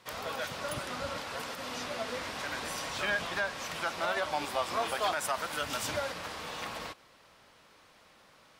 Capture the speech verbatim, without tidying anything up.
Şimdi bir de şu düzeltmeler yapmamız lazım. Buradaki mesafe düzeltmesi.